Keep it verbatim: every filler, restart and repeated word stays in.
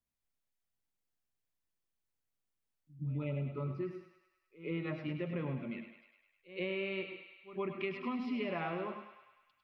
Bueno, entonces, eh, la siguiente pregunta, mira. Eh, ¿por qué es considerado